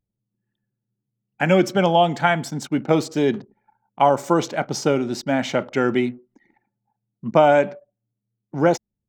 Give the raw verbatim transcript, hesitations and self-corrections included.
I know it's been a long time since we posted our first episode of the Smash Up Derby, but rest